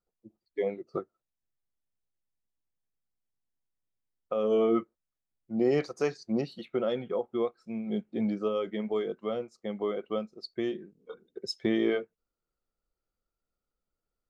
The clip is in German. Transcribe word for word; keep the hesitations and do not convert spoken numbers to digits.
dir angezeigt. Äh, Nee, tatsächlich nicht. Ich bin eigentlich aufgewachsen mit in dieser Game Boy Advance, Game Boy Advance S P, S P,